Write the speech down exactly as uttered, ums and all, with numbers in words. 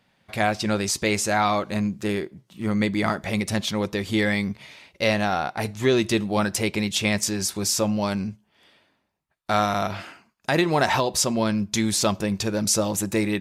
You know, they space out and they, you know, maybe aren't paying attention to what they're hearing. And uh, I really didn't want to take any chances with someone. Uh, I didn't want to help someone do something to themselves that they did